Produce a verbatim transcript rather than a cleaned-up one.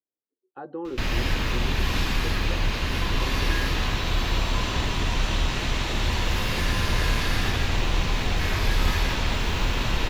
Adam le